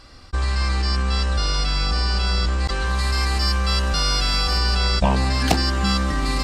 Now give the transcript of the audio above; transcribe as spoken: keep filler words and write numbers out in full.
Bomb.